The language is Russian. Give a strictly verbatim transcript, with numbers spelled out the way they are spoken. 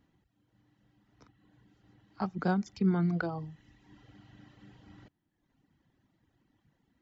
афганский мангал